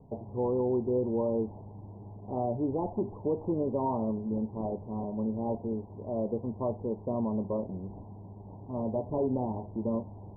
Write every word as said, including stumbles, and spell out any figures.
The tutorial we did was uh, he was actually twitching his arm the entire time when he has his uh, different parts of his thumb on the buttons. Uh, that's how you mask. You don't